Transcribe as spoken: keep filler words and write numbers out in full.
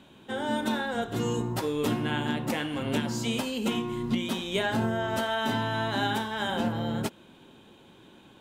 Aku pun akan mengasihi dia.